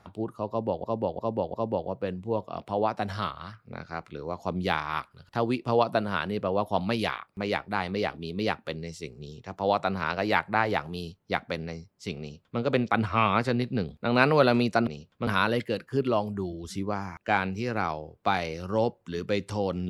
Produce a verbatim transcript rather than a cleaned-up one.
พุทธเขาก็บอกว่าก็บอกว่าก็บอกว่าก็บอกว่าเป็นพวกภาวะตัณหานะครับหรือว่าความอยากถ้าวิภาวะตัณหานี่แปลว่าความไม่อยากไม่อยากได้ไม่อยากมีไม่อยากเป็นในสิ่งนี้ถ้าภาวะตัณหาก็อยากได้อยากมีอยากเป็นในสิ่งนี้มันก็เป็นตัณหาชนิดหนึ่งดังนั้นเวลามีตัณหาปัญหาอะไรเกิดขึ้นลองดูซิว่าการที่เราไปรบหรือไปทน